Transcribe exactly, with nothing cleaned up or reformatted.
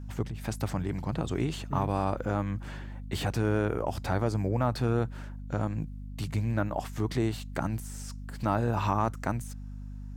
wirklich fest davon leben konnte, also ich, mhm. aber ähm, ich hatte auch teilweise Monate, ähm, die gingen dann auch wirklich ganz knallhart, ganz